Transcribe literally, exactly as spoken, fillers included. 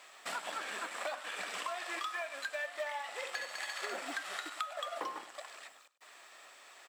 Why you should have said that?